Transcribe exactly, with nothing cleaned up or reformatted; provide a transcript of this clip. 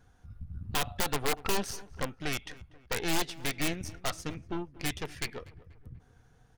After the vocals complete, the Edge begins a simple guitar figure.